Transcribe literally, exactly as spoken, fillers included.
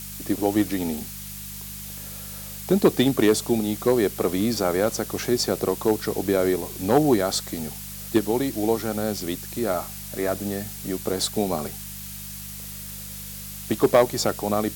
vo Virginii. Tento tím prieskumníkov je prvý za viac ako šesťdesiat rokov, čo objavil novú jaskyňu, kde boli uložené zvitky a riadne ju preskúmali. Vykopávky sa konali